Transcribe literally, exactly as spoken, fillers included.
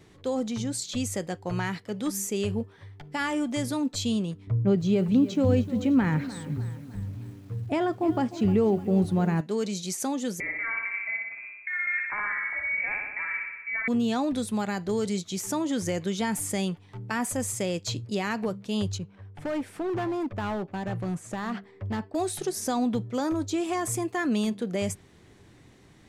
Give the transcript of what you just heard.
promotor de justiça da comarca do Cerro, Caio Desontini, no dia vinte e oito de março. Ela compartilhou com os moradores de São José a União dos Moradores de São José do Jacém, Passa Sete e Água Quente foi fundamental para avançar na construção do plano de reassentamento desta